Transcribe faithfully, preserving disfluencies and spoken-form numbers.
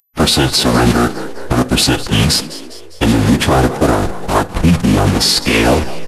percent surrender, one hundred percent peace, and then we try to put our, our P P on the scale